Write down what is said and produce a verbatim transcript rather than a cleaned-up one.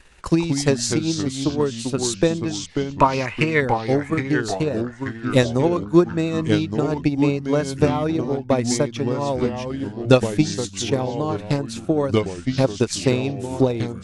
Cleese has seen the sword suspended by a hair over his head, and though a good man need not be made less valuable by such a knowledge, the feast shall not henceforth have the same flavor.